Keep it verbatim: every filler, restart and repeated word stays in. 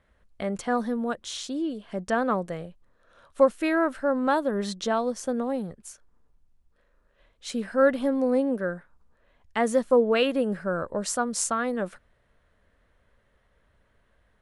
and tell him what she had done all day, for fear of her mother's jealous annoyance. She heard him linger, as if awaiting her or some sign of her.